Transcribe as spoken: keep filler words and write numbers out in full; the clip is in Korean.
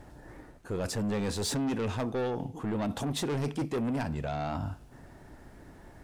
그가 전쟁에서 승리를 하고 훌륭한 통치를 했기 때문이 아니라